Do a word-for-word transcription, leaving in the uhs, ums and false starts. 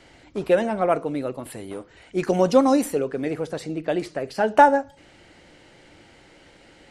y que vengan a hablar conmigo al Concello. Y como yo no hice lo que me dijo esta sindicalista exaltada,